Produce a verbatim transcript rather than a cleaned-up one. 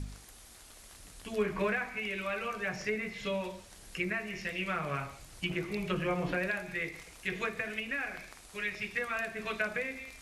tuvo el coraje y el valor de hacer eso que nadie se animaba y que juntos llevamos adelante, que fue terminar con el sistema de F J P